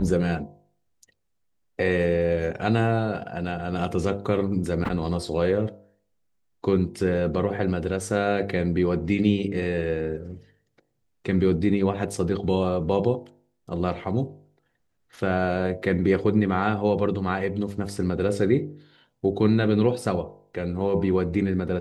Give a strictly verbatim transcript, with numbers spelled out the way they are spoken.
زمان. آه، انا انا انا اتذكر زمان وانا صغير. كنت آه، بروح المدرسه. كان بيوديني آه، كان بيوديني واحد صديق با- بابا، الله يرحمه. فكان بياخدني معاه، هو برضو معاه ابنه في نفس المدرسه دي، وكنا بنروح سوا. كان هو بيوديني المدرسه